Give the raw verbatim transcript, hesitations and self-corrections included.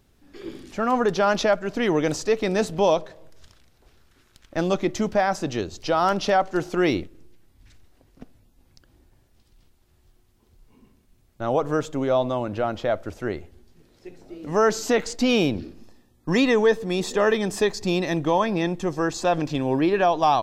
Turn over to John chapter three. We're going to stick in this book and look at two passages. John chapter three. Now, what verse do we all know in John chapter three? sixteen. Verse sixteen. Read it with me, starting in sixteen and going into verse seventeen. We'll read it out loud.